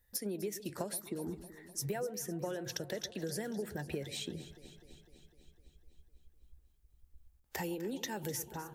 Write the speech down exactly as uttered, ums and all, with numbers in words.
niebieski kostium z białym symbolem szczoteczki do zębów na piersi. Tajemnicza wyspa.